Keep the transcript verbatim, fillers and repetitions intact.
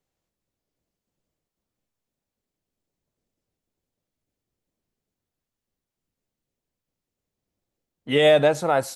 Yeah, that's what I